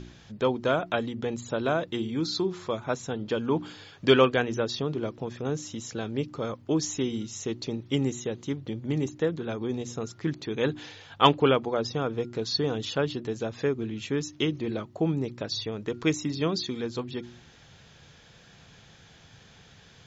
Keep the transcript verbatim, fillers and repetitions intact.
Daouda Ali Ben Salah et Youssouf Hassan Diallo de l'organisation de la conférence islamique O C I. C'est une initiative du ministère de la Renaissance culturelle en collaboration avec ceux en charge des affaires religieuses et de la communication. Des précisions sur les objectifs